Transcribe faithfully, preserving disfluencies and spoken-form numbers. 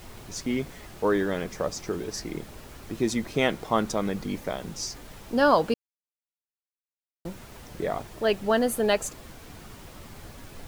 Trubisky or you're going to trust Trubisky. Because you can't punt on the defense. No. Be- yeah. Like, when is the next...